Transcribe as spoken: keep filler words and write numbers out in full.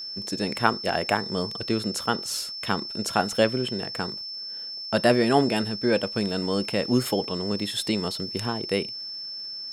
til den kamp, jeg er i gang med. Og det er jo sådan en transkamp, en transrevolutionær kamp. Og der vil jeg enormt gerne have bøger, der på en eller anden måde kan udfordre nogle af de systemer, som vi har i dag.